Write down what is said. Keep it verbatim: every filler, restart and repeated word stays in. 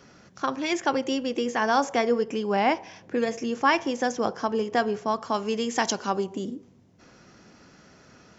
Complaints Committee meetings are now scheduled weekly where previously five cases were accumulated before convening such a committee